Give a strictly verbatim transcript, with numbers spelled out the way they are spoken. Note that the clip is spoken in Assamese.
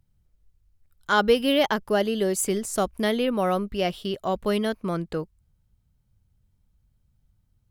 আৱেগেৰে আঁকোৱালি লৈছিল স্বপ্নালীৰ মৰম পিয়াসী অপৈণত মনটোক